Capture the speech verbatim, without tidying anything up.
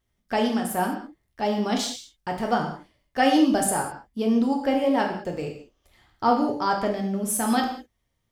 ಕೈಮಸ, ಕೈಮಷ್ ಅಥವಾ ಕೈಂಬಸ ಎಂದೂ ಕರೆಯಲಾಗುತ್ತದೆ. ಅವು ಆತನನ್ನು ಸಮರ್